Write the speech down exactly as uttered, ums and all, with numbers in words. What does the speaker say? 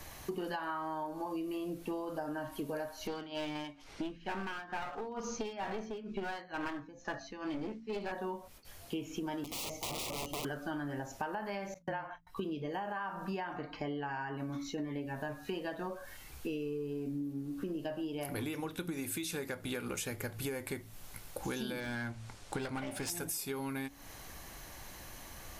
da un movimento, da un'articolazione infiammata, o se ad esempio è la manifestazione del fegato che si manifesta sulla zona della spalla destra, quindi della rabbia, perché è la, l'emozione legata al fegato, e quindi capire. Beh, lì è molto più difficile capirlo, cioè capire che quel, sì, quella manifestazione